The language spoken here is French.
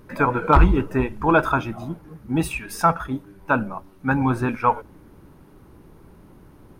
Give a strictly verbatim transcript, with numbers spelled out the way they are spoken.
Les acteurs de Paris étaient, pour la tragédie, Messieurs Saint-Prix, Talma, Mademoiselle Genrot.